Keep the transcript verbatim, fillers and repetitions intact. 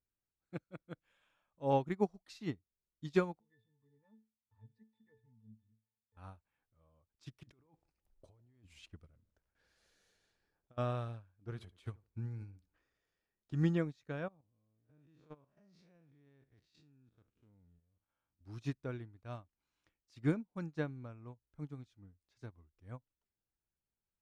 어 그리고 혹시 잊어먹고 계신 분이면 안 지키려는 분들 다 어 지키도록 권유해 주시기 바랍니다. 아 노래 좋죠. 음. 김민영 씨가요. 어 한 시간 뒤에 백신 접종이요. 무지 떨립니다. 지금 혼잣말로 평정심을 찾아볼게요.